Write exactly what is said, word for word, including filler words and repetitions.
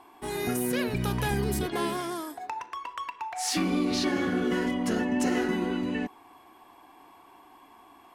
C'est totem, c'est mort. Si je le totem.